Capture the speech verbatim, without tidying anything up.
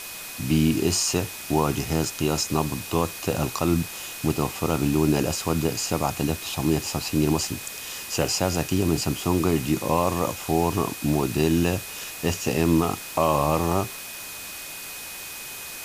بي اس وجهاز قياس نبضات القلب متوفرة باللون الأسود سبعة آلاف وتسعمائة وتسعة وتسعين جنيه مصري. سعر ساعة ذكية من سامسونج دي ار أربعة موديل اس ام ار